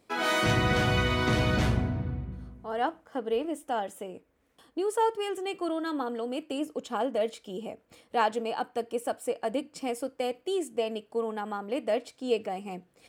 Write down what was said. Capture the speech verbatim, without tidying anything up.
और अब खबरें विस्तार से। न्यू साउथ वेल्स ने कोरोना मामलों में तेज उछाल दर्ज की है। राज्य में अब तक के सबसे अधिक छह सौ तैंतीस दैनिक कोरोना मामले दर्ज किए गए हैं।